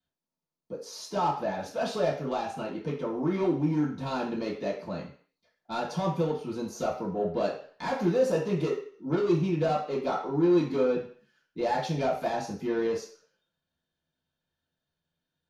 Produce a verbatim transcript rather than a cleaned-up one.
But stop that, especially after last night. You picked a real weird time to make that claim. Uh, Tom Phillips was insufferable, but after this, I think it really heated up. It got really good. The action got fast and furious.